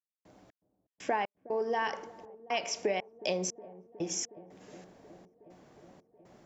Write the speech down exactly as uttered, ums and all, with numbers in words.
Frisolac, Thai Express and Sandisk.